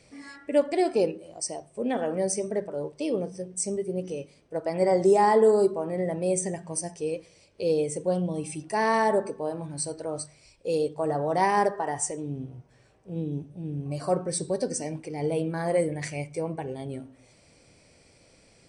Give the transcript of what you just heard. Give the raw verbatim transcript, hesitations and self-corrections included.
Pero creo que, o sea, fue una reunión siempre productiva, uno siempre tiene que propender al diálogo y poner en la mesa las cosas que eh, se pueden modificar o que podemos nosotros eh, colaborar para hacer un, un, un mejor presupuesto, que sabemos que es la ley madre de una gestión para el año